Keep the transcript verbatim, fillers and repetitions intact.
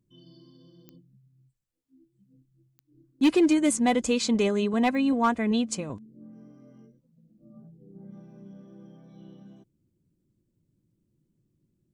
You can do this meditation daily whenever you want or need to.